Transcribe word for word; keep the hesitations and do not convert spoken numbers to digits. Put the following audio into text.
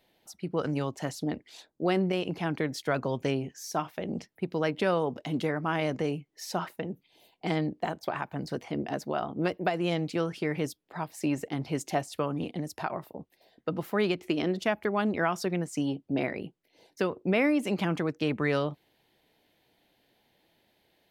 People in the Old Testament, when they encountered struggle, they softened. People like Job and Jeremiah, they softened. And that's what happens with him as well. By the end, you'll hear his prophecies and his testimony, and it's powerful. But before you get to the end of chapter one, you're also going to see Mary. So Mary's encounter with Gabriel